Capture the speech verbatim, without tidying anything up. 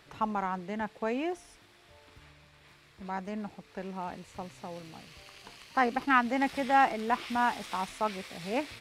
تحمر عندنا كويس وبعدين نحط لها الصلصه والميه. طيب احنا عندنا كده اللحمه اتعصجت اهي.